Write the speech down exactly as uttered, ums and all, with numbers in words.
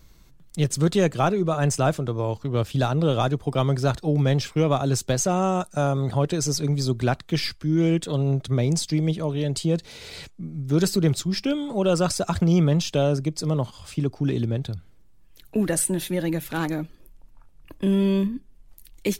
Jetzt wird ja gerade über eins Live und aber auch über viele andere Radioprogramme gesagt, oh Mensch, früher war alles besser, ähm, heute ist es irgendwie so glatt gespült und mainstreamig orientiert. Würdest du dem zustimmen oder sagst du, ach nee, Mensch, da gibt's immer noch viele coole Elemente? Uh, das ist eine schwierige Frage. Ich